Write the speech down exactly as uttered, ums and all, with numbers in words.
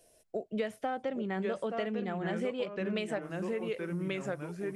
u- ya estaba terminando Ya o estaba terminaba una terminando serie, o me terminaba una sacó serie, me sacó